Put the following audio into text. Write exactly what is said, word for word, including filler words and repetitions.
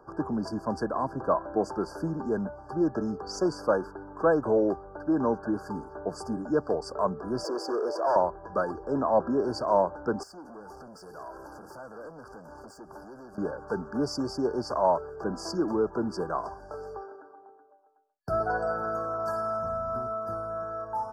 Die Kommissie van Suid-Afrika, posbus vier een twee drie ses vyf, Craig Hall twee nul twee vier of stuur die e-pos aan b c c s a by n a b s a punt co punt z a. Vir verdere inligting besoek w w w punt b c c s a punt co punt z a.